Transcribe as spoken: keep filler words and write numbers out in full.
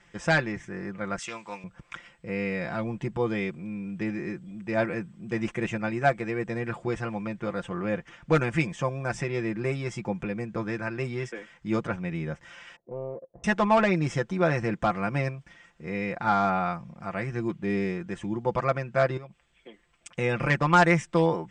sales eh, en relación con eh, algún tipo de, de, de, de discrecionalidad que debe tener el juez al momento de resolver. Bueno, en fin, son una serie de leyes y complementos de las leyes sí. y otras medidas. Eh, se ha tomado la iniciativa desde el Parlamento, eh, a, a raíz de, de, de su grupo parlamentario, sí. eh, retomar esto